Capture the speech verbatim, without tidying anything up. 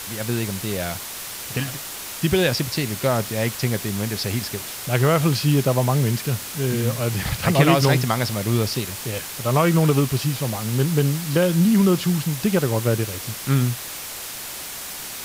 Jeg ved ikke, om det er... Det, de billeder, jeg ser på tv, gør, at jeg ikke tænker, at det er nødvendigt at se helt skævt. Jeg kan i hvert fald sige, at der var mange mennesker. Mm. Øh, og det, der jeg kender også nogen, rigtig mange, som er ude og se det. Ja, og der er nok ikke nogen, der ved præcis, hvor mange. Men, men ni hundrede tusind, det kan da godt være, det er rigtigt. Mm.